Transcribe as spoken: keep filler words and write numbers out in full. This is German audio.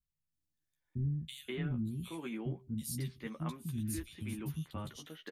Pierre Goriot ist dem Amt für Zivilluftfahrt unterstellt.